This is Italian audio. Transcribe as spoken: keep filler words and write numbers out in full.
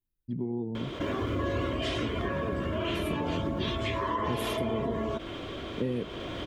Tipo, è stato, è stato. E